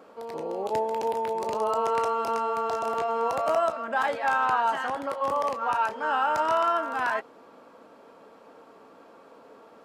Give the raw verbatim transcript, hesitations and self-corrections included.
đây à son ô và nó